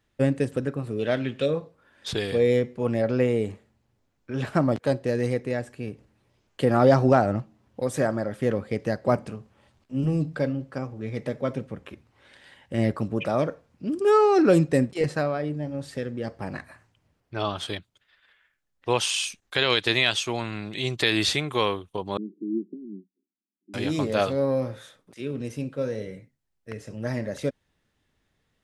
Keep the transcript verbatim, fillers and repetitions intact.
Obviamente después de configurarlo y todo, Sí. fue ponerle la mayor cantidad de G T As que, que no había jugado, ¿no? O sea, me refiero G T A cuatro. Nunca, nunca jugué G T A cuatro porque en el computador no lo intenté, esa vaina no servía para nada. No, sí. Vos creo que tenías un Intel i cinco, como habías Sí, contado. esos, sí, un i cinco de, de segunda generación.